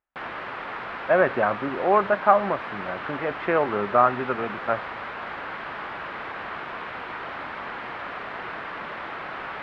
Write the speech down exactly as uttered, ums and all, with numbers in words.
Evet yani orada kalmasınlar. Çünkü hep şey oluyor. Daha önce de böyle birkaç